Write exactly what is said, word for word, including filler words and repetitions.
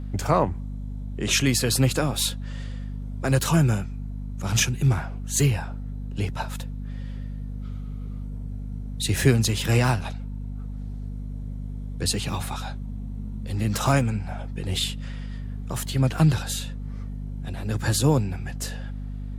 Ein Traum? Ich schließe es nicht aus. Meine Träume waren schon immer sehr lebhaft. Sie fühlen sich real an. Bis ich aufwache. In den Träumen bin ich oft jemand anderes. Eine andere Person mit